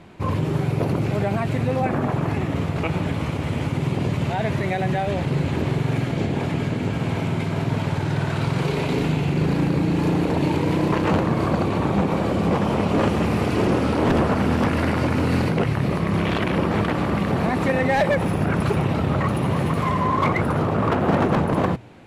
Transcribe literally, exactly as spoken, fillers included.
Udah ngacir duluan. Ada ketinggalan jauh. Ngacir ya guys.